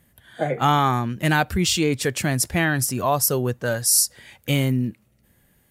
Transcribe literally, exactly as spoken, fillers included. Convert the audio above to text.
Right. Um, and I appreciate your transparency also with us in